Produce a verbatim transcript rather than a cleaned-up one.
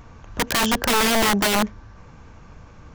покажи канал майдан